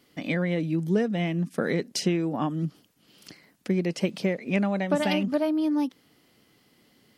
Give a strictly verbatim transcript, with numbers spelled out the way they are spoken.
the area you live in for it to, um, for you to take care. You know what I'm but saying? I, but I mean, like,